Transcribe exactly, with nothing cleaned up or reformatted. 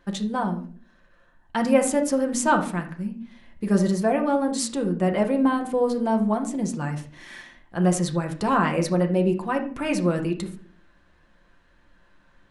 much in love. And he has said so himself, frankly, because it is very well understood that every man falls in love once in his life, unless his wife dies, when it may be quite praiseworthy to...